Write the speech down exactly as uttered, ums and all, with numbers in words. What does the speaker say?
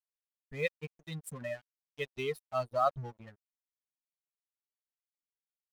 ਫੇਰ ਇੱਕ ਦਿਨ ਸੁਣਿਆ ਕਿ ਦੇਸ ਆਜ਼ਾਦ ਹੋ ਗਿਆ।